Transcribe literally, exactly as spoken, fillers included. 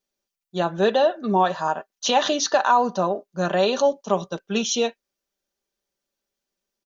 Hja wurde mei har Tsjechyske auto geregeld troch de plysje.